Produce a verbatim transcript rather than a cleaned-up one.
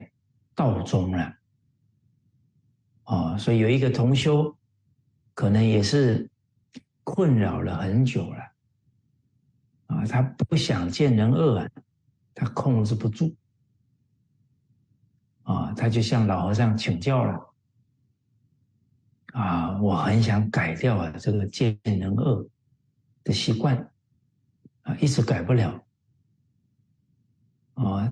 告终了。哦，所以有一个同修可能也是困扰了很久了啊，他不想见人恶啊，他控制不住啊，他就向老和尚请教了啊，我很想改掉啊这个见人恶的习惯啊，一直改不了啊，